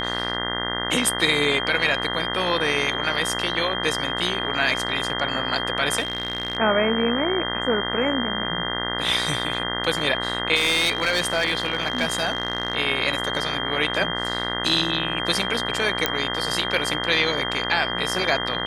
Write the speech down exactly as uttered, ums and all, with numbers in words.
Este, pero mira, te cuento de una vez que yo desmentí una experiencia paranormal, ¿te parece? A ver, dime, sorpréndeme. Pues mira, eh, una vez estaba yo solo en la casa, eh, en esta casa donde vivo ahorita, y pues siempre escucho de que ruiditos así, pero siempre digo de que, ah, es el gato,